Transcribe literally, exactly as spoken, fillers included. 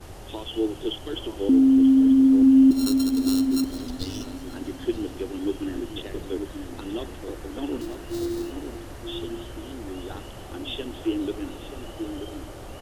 possible because first of all, first of all, and you couldn't have given him open in the check. And not not enough. Sinn Féin, and Sinn Féin looking at Sinn Féin looking.